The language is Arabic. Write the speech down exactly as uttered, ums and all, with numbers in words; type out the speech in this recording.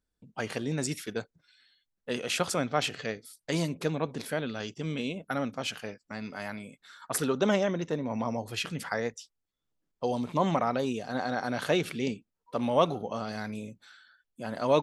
هيخليني ازيد في ده. الشخص ما ينفعش يخاف ايا كان رد الفعل اللي هيتم ايه، انا ما ينفعش اخاف يعني. اصل اللي قدامي هيعمل ايه تاني؟ ما هو ما هو فشخني في حياتي، هو متنمر عليا، انا انا انا خايف ليه؟ طب ما اواجهه، آه يعني، يعني اواجهه.